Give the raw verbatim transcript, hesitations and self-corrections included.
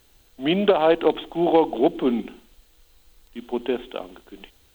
Minderheit obskurer Gruppen die Proteste angekündigt.